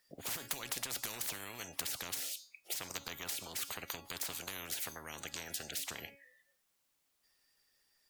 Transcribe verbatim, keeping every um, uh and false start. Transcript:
we're going to just go through and discuss some of the biggest, most critical bits of news from around the games industry.